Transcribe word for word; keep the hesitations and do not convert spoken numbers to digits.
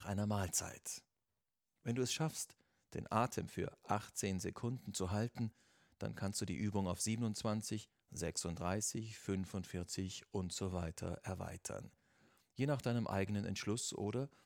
einer Mahlzeit. Wenn du es schaffst, den Atem für achtzehn Sekunden zu halten, dann kannst du die Übung auf siebenundzwanzig, sechsunddreißig, fünfundvierzig und so weiter erweitern. Je nach deinem eigenen Entschluss oder